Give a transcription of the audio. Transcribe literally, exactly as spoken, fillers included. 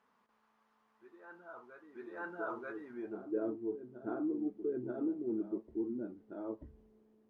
biriya ntabwo ari ibintu bya vuba, nta n'ubukwe, nta n'umuntu dukundana, ntawe.